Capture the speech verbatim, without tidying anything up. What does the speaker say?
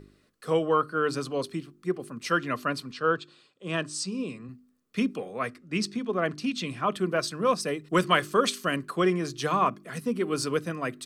co-workers as well as pe- people from church, you know, friends from church, and seeing people, like these people that I'm teaching how to invest in real estate, with my first friend quitting his job. I think it was within like